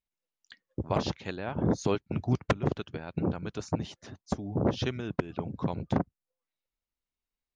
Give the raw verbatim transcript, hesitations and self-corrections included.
Waschkeller sollten gut belüftet werden, damit es nicht zu Schimmelbildung kommt.